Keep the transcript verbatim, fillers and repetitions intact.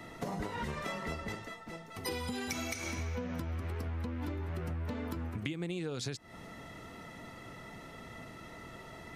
Bienvenidos.